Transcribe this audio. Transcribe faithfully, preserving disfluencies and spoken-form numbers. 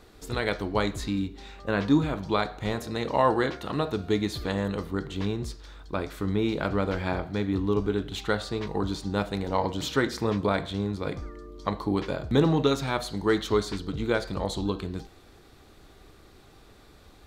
Then I got the white tee, and I do have black pants, and they are ripped. I'm not the biggest fan of ripped jeans. Like for me, I'd rather have maybe a little bit of distressing or just nothing at all, just straight slim black jeans. Like I'm cool with that. Minimal does have some great choices, but you guys can also look into